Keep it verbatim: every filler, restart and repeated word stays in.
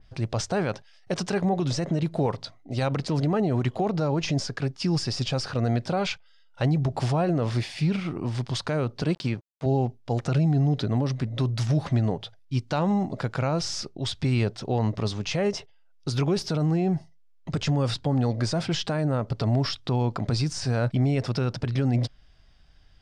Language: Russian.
поставят, этот трек могут взять на рекорд. Я обратил внимание, у рекорда очень сократился сейчас хронометраж. Они буквально в эфир выпускают треки по полторы минуты, ну, может быть, до двух минут. И там как раз успеет он прозвучать. С другой стороны, почему я вспомнил Гезафельштайна? Потому что композиция имеет вот этот определенный